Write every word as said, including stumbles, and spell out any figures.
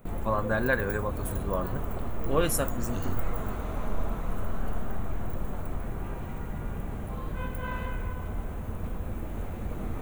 falan derler ya, öyle bir atasözü vardı. O hesap bizimki.